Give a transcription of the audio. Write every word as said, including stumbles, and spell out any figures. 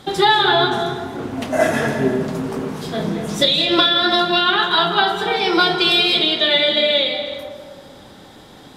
श्रीमानवा अव श्रीमती हृदयले